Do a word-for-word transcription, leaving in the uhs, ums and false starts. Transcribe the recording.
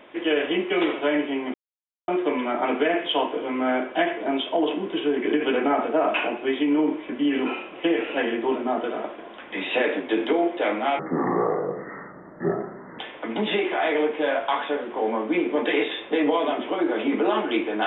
Weet je, hier kunnen de vereniging aan het werk zat om uh, echt eens alles uit te zoeken over de naderdaad. Want we zien nu gebieden gekeerd eigenlijk door de naderdaad. Die zetten de dood daarna. Hoe zeker eigenlijk uh, achtergekomen wie? Want er, is, er wordt dan vroeger hier belangrijk.